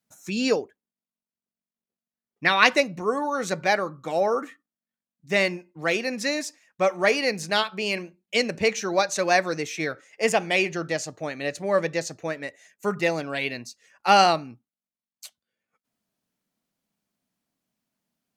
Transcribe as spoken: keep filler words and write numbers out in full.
field. Now, I think Brewer is a better guard than Radunz is, but Radunz not being in the picture whatsoever this year is a major disappointment. It's more of a disappointment for Dillon Radunz. Um,